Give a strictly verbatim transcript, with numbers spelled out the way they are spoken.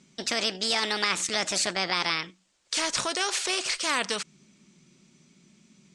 اینطوری بیان و محصولاتشو ببرن. کت خدا فکر کرد و